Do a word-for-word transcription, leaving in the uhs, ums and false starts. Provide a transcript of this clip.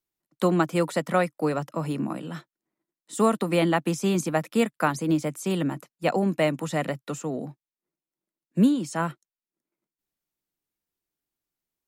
Tummat hiukset roikkuivat ohimoilla. Suortuvien läpi siinsivät kirkkaan siniset silmät ja umpeen puserrettu suu. Miisa!